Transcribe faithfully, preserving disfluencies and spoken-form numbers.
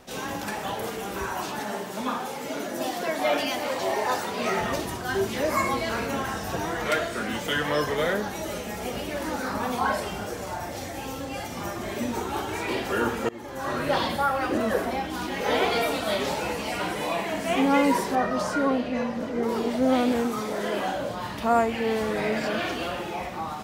Dexter, do you see him over there? Very cool. Nice that we're seeing him running tigers.